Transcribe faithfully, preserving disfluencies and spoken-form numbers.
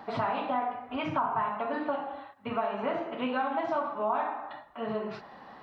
site that is compatible for devices regardless of what uh,